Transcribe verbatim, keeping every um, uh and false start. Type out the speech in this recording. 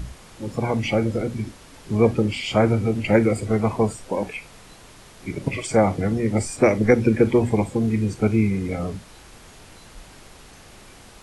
بصراحة مش عايز أتقدم. بالظبط، مش عايز مش عايز أسافر ده خالص بقطر اتناشر ساعة، فاهمني؟ بس لا بجد بجد أقصر وأسوان دي بالنسبة لي